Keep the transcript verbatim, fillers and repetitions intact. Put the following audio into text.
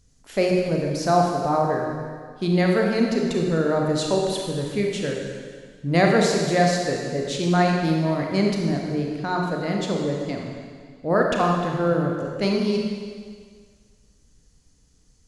Faith with himself about her. He never hinted to her of his hopes for the future, never suggested that she might be more intimately confidential with him, or talk to her of the thing he